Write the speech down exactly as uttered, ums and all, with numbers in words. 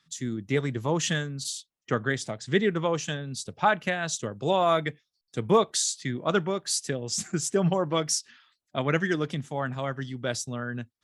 to daily devotions, to our Grace Talks video devotions, to podcasts, to our blog, to books, to other books, till still more books, uh, whatever you're looking for and however you best learn.